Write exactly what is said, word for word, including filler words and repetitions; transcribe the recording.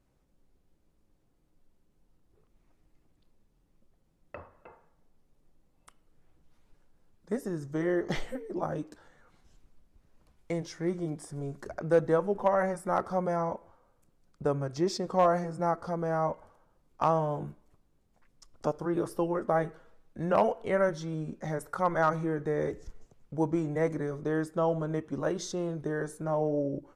This is very, very, like, intriguing to me. The Devil card has not come out. The Magician card has not come out. Um, the Three of Swords, like, no energy has come out here that will be negative. There's no manipulation. There's no